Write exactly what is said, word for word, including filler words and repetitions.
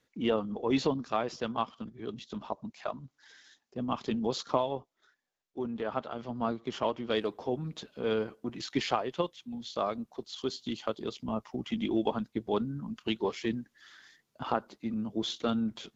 eher im äußeren Kreis der Macht und gehört nicht zum harten Kern der Macht in Moskau. Und er hat einfach mal geschaut, wie weit er kommt äh, und ist gescheitert. Ich muss sagen, kurzfristig hat erstmal Putin die Oberhand gewonnen und Prigoschin hat in Russland